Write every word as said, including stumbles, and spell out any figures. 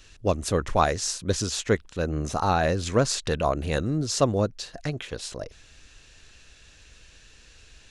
Once or twice Missus Strickland's eyes rested on him somewhat anxiously.